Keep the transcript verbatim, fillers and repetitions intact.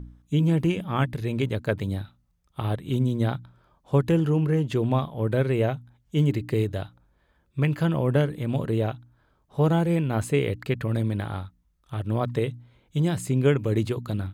ᱤᱧ ᱟᱹᱰᱤ ᱟᱸᱴ ᱨᱮᱸᱜᱮᱡ ᱟᱠᱟᱫᱤᱧᱟᱹ ᱟᱨ ᱤᱧ ᱤᱧᱟᱹᱜ ᱦᱳᱴᱮᱞ ᱨᱩᱢ ᱨᱮ ᱡᱚᱢᱟᱜ ᱚᱰᱟᱨ ᱨᱮᱭᱟᱜ ᱤᱧ ᱨᱤᱠᱟᱹᱭᱮᱫᱟ, ᱢᱮᱱᱠᱷᱟᱱ ᱚᱰᱟᱨ ᱮᱢᱚᱜ ᱨᱮᱭᱟᱜ ᱦᱚᱨᱟ ᱨᱮ ᱱᱟᱥᱮ ᱮᱴᱠᱮᱴᱚᱬᱮ ᱢᱮᱱᱟᱜᱼᱟ ᱟᱨ ᱱᱚᱶᱟᱛᱮ ᱤᱧᱟᱹᱜ ᱥᱤᱸᱜᱟᱹᱲ ᱵᱟᱹᱲᱤᱡᱚᱜ ᱠᱟᱱᱟ ᱾